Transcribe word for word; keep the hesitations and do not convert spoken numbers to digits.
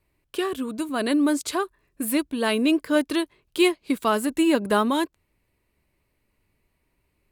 کیٛاہ روٗدٕ ونن منٛز چھا زپ لائننگ خٲطرٕ کینٛہہ حفاظتی اقدامات؟